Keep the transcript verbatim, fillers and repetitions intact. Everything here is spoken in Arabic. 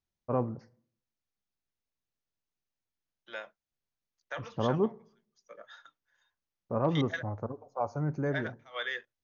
طرابلس. لا، مش طرابلس مش جنب طرابلس؟ المصري الصراحة. في، طرابلس، أنا، ما طرابلس عاصمة أنا ليبيا. حواليها.